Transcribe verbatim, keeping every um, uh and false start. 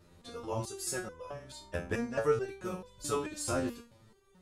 to the loss of seven lives and then never let it go, so they decided to